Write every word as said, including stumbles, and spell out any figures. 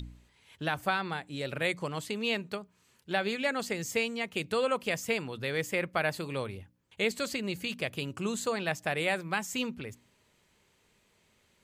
la fama y el reconocimiento, la Biblia nos enseña que todo lo que hacemos debe ser para su gloria. Esto significa que incluso en las tareas más simples,